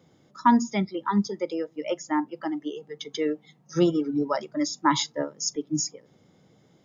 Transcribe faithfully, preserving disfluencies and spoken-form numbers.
constantly until the day of your exam, you're going to be able to do really, really well. You're going to smash the speaking skill.